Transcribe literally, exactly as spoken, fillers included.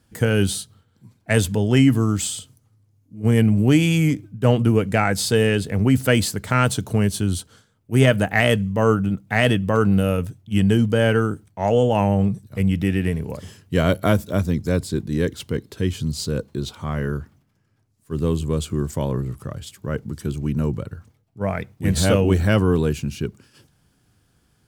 Because as believers, when we don't do what God says and we face the consequences, we have the added burden, added burden of you knew better all along and you did it anyway. Yeah, I, I think that's it. The expectation set is higher for those of us who are followers of Christ, right? Because we know better. Right. We and have, so we have a relationship.